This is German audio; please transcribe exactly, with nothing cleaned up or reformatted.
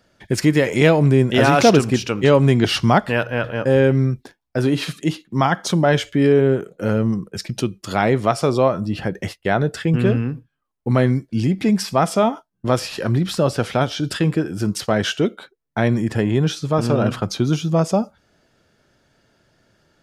Es geht ja eher um den, also ja, ich glaube, es geht stimmt. eher um den Geschmack. Ja, ja, ja. Ähm, also ich, ich mag zum Beispiel, ähm, es gibt so drei Wassersorten, die ich halt echt gerne trinke. Mhm. Und mein Lieblingswasser, was ich am liebsten aus der Flasche trinke, sind zwei Stück. Ein italienisches Wasser mhm. und ein französisches Wasser.